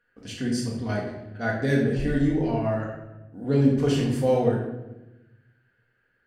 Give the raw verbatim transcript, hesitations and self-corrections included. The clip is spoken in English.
what the streets looked like back then. But here you are really pushing forward